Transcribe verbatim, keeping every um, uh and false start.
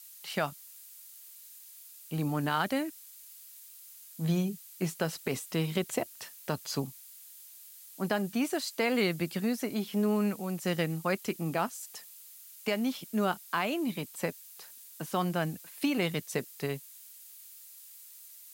Tja, Limonade, wie ist das beste Rezept dazu? Und an dieser Stelle begrüße ich nun unseren heutigen Gast, der nicht nur ein Rezept, sondern viele Rezepte